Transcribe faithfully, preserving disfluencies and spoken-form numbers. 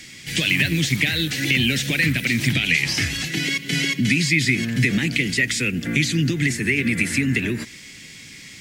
Actualidad musical en los cuarenta principales. This Is It, de Michael Jackson, es un doble C D en edición de lujo.